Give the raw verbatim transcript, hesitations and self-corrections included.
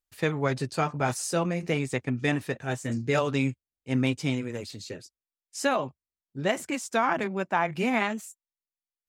February to talk about so many things that can benefit us in building and maintaining relationships. So let's get started with our guest.